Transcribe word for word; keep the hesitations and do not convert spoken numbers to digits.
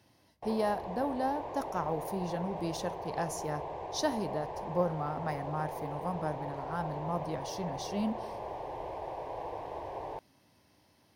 هي دولة تقع في جنوب شرق آسيا. شهدت بورما ميانمار في نوفمبر من العام الماضي ألفين وعشرين